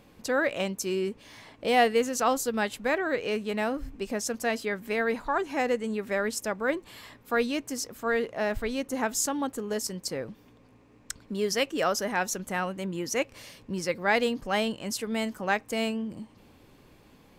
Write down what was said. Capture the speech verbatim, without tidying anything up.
and to, yeah, this is also much better, you know, because sometimes you're very hard-headed and you're very stubborn. For you to for uh, for you to have someone to listen to. Music, you also have some talent in music, music writing, playing instrument, collecting.